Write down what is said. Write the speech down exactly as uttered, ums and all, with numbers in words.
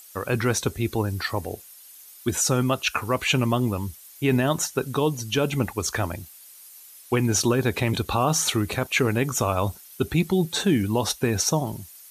are addressed to people in trouble. With so much corruption among them, he announced that God's judgment was coming. When this later came to pass through capture and exile, the people too lost their song.